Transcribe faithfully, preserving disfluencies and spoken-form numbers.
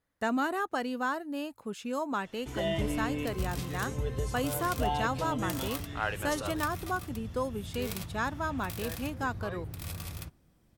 તમારા પરિવારને ખુશીઓ માટે કંજૂસાઈ કર્યા વિના પૈસા બચાવવા માટે સર્જનાત્મક રીતો વિશે વિચારવા માટે ભેગા કરો.